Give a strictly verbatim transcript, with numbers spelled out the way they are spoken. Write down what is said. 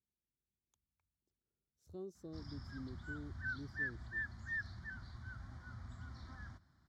Sransan beti moto blessings.